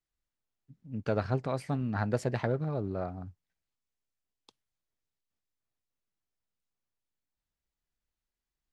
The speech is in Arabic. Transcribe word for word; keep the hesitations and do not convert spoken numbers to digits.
انت دخلت اصلا هندسة دي حاببها ولا؟